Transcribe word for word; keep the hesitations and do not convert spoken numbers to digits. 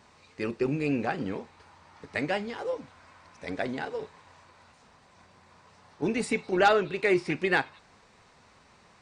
Tiene usted un engaño. Está engañado. Está engañado. Un discipulado implica disciplina.